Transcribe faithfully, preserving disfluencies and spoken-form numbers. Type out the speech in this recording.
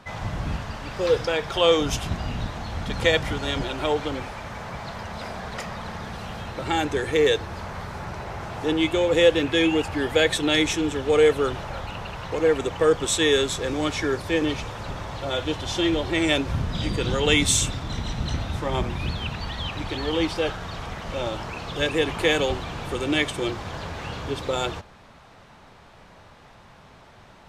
You pull it back closed to capture them and hold them behind their head. Then you go ahead and do with your vaccinations or whatever whatever the purpose is, and once you're finished, uh, just a single hand you can release from you can release that uh, that head of cattle for the next one just by